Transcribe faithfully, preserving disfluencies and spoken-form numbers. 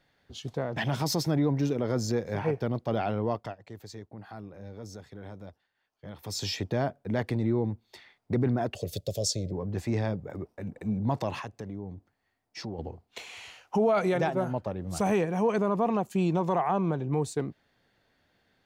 الشتاء. احنا خصصنا اليوم جزء لغزة صحيح. حتى نطلع على الواقع كيف سيكون حال غزة خلال هذا فصل الشتاء، لكن اليوم قبل ما أدخل في التفاصيل وأبدأ فيها، المطر حتى اليوم شو وضعه؟ هو يعني المطر صحيح. هو إذا نظرنا في نظرة عامة للموسم